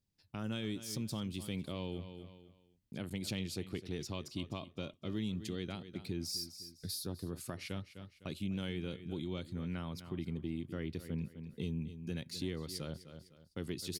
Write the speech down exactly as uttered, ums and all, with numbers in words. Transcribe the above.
I know sometimes you think, oh, everything's changed so quickly, it's hard to keep up, but I really enjoy that because it's like a refresher. Like, you know that what you're working on now is probably going to be very different in the next year or so, whether it's just